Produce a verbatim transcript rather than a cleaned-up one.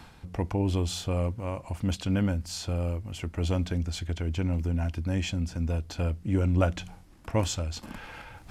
proposals uh, uh, of Mister Nimitz uh, was representing the Secretary General of the United Nations in that uh, U N-led process.